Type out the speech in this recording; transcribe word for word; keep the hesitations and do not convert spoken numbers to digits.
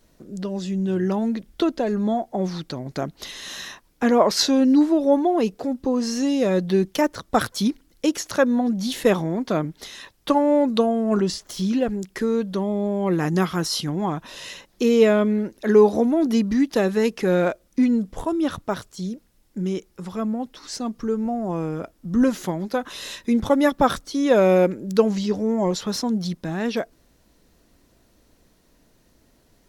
dans une langue totalement envoûtante. Alors, ce nouveau roman est composé de quatre parties extrêmement différentes, tant dans le style que dans la narration. Et euh, le roman débute avec euh, une première partie, mais vraiment tout simplement euh, bluffante. Une première partie euh, d'environ soixante-dix pages,